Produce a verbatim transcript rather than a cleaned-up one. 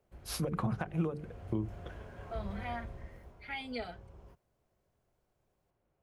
Vẫn có lãi luôn. Ừ. Ờ ha, hay nhở.